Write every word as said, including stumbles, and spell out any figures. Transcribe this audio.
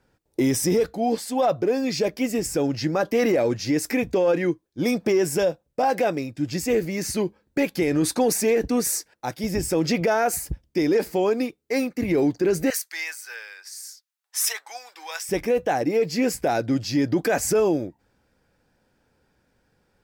Esse recurso abrange a aquisição de material de escritório, limpeza, pagamento de serviço, pequenos consertos, aquisição de gás, telefone, entre outras despesas. Segundo a Secretaria de Estado de Educação,